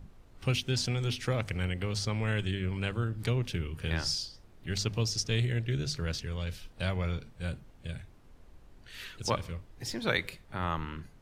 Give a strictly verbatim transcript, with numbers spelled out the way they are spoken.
push this into this truck, and then it goes somewhere that you'll never go to because yeah. you're supposed to stay here and do this the rest of your life. That was that. Yeah. That's well, how I feel. It seems like um,